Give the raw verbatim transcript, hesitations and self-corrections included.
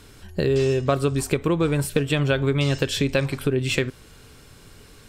yy, bardzo bliskie próby, więc stwierdziłem, że jak wymienię te trzy itemki, które dzisiaj